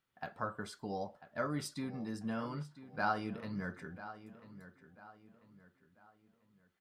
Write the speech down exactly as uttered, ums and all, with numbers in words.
At Parker School, every student is known, valued, and nurtured.